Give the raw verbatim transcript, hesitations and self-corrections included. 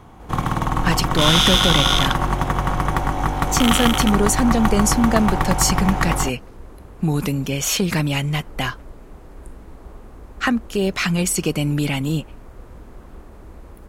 아직도 얼떨떨했다. 친선팀으로 선정된 순간부터 지금까지 모든 게 실감이 안 났다. 함께 방을 쓰게 된 미란이